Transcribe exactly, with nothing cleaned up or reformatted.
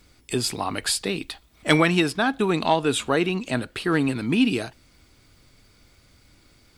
Islamic State. And when he is not doing all this writing and appearing in the media,